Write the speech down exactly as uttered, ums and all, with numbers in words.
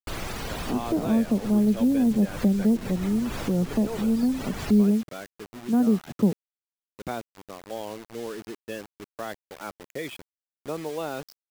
All technology has extended the means to affect human experience, not its scope. The passage is not long, nor is it dense with practical application. Nonetheless,